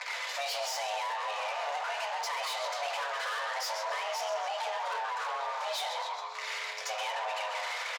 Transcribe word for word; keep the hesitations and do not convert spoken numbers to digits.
Together we can